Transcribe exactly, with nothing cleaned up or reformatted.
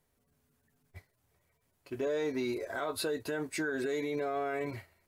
Today the outside temperature is eighty-nine.